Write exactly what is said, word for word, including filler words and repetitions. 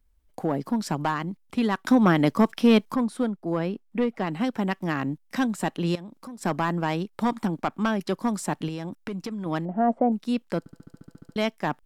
ขวยของชาวบ้านที่ลักเข้ามาในขอบเขตของสวนกล้วยด้วยการให้พนักงานขังสัตว์เลี้ยงของชาวบ้านไว้พร้อมทั้งปรับเมินเจ้าของสัตว์เลี้ยงเป็นจำนวนห้าแสนกีบต่อแลกกับ